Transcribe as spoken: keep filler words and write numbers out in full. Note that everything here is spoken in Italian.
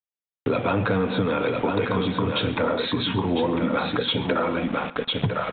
La Banca Nazionale la poteva così concentrarsi sul ruolo di banca centrale di banca centrale.